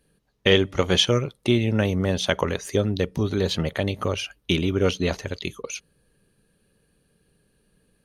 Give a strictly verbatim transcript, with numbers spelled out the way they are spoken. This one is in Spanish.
El profesor tiene una inmensa colección de puzles mecánicos y libros de acertijos.